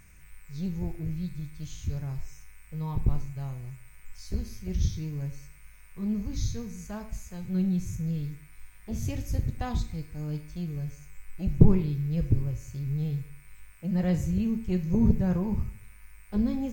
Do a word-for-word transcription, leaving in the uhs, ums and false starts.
Его увидеть еще раз, но опоздала. Все свершилось. Он вышел с ЗАГСа, но не с ней, и сердце пташкой колотилось, и боли не было сильней. И на развилке двух дорог она не